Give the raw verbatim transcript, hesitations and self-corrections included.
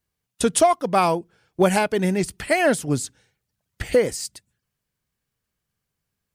to talk about what happened, and his parents was pissed.